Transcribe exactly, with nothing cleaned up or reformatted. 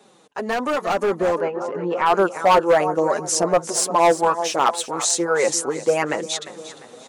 A number of other buildings in the outer quadrangle and some of the small workshops were seriously damaged.